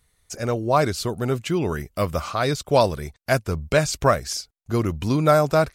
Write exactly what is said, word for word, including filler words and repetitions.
and a wide assortment of jewelry of the highest quality at the best price. Go to Blue Nile dot